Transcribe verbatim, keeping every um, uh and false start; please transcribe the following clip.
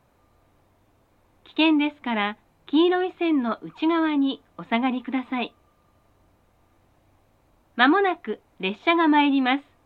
危険ですから黄色い線の内側にお下がりください。まもなく列車が参ります。